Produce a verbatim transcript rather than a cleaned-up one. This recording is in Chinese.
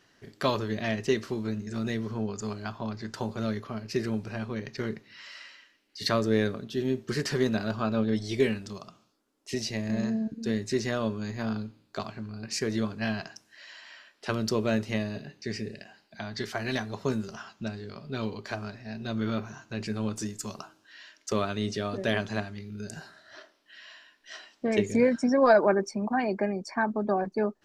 告诉别人，哎，这部分你做，那部分我做，然后就统合到一块儿，这种不太会，就是就交作业嘛，就因为不是特别难的话，那我就一个人做。之前、嗯、对之前我们像搞什么设计网站，他们做半天就是啊，就反正两个混子嘛，那就那我看半天，那没办法，那只能我自己做了，做完了一交，带上他俩名字。对，这个、其实其实我我的情况也跟你差不多，就